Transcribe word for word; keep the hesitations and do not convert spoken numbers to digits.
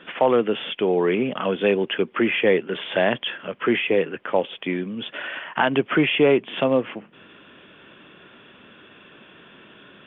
follow the story. I was able to appreciate the set, appreciate the costumes, and appreciate some of